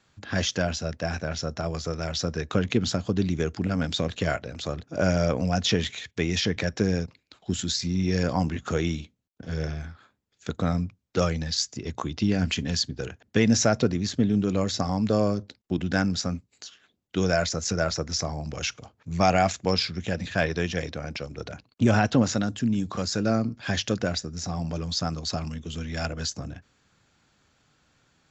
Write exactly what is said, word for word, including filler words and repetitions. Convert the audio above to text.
هشت درصد، ده درصد، دوازده درصد، کاری که مثلا خود لیورپول هم امسال کرده. امسال اومد شرک به یه شرکت خصوصی آمریکایی، فکر کنم داینستی اکویتی همچین اسمی داره، بین صد تا دویست میلیون دلار سهام داد، حدوداً مثلا دو درصد سه درصد سهام باشگاه، و رفت باش شروع کردن خریدای جدید رو انجام دادن. یا حتی مثلا تو نیوکاسل هم هشتاد درصد سهام بالا اون صندوق سرمایه گذاری عربستانه.